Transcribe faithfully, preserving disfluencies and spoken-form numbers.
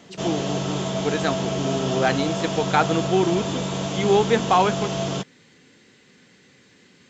Tipo, o, por exemplo, o anime ser focado no Boruto e o Overpower